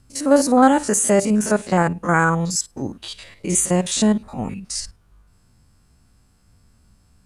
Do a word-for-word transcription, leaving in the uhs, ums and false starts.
It was one of the settings of Dan Brown's book, Deception Point.